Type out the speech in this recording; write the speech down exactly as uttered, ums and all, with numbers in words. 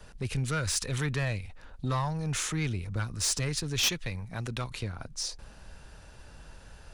They conversed every day, long and freely, about the state of the shipping and the dockyards.